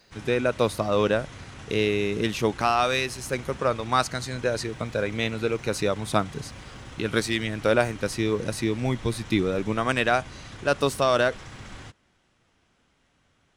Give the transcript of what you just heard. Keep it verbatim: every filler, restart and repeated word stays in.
De la tostadora, eh, el show cada vez está incorporando más canciones de Ácido Pantera y menos de lo que hacíamos antes, y el recibimiento de la gente ha sido, ha sido muy positivo. De alguna manera la tostadora